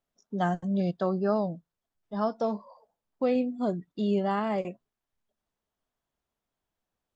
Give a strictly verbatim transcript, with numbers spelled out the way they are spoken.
男女都用，然后都会很依赖。